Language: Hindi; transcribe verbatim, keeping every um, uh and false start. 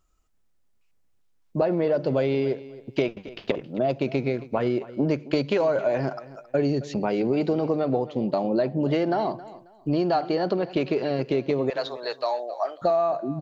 भाई मेरा तो भाई के के मैं के के के भाई देख के के और अ, अरिजीत सिंह भाई, वही दोनों को मैं बहुत सुनता हूँ। लाइक मुझे ना नींद आती है ना तो मैं के के के के वगैरह सुन लेता हूँ। उनका